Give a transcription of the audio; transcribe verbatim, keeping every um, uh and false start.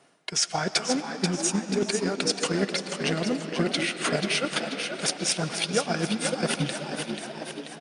Des Weiteren initiierte er das Projekt German-British Friendship, das bislang vier Alben veröffentlicht.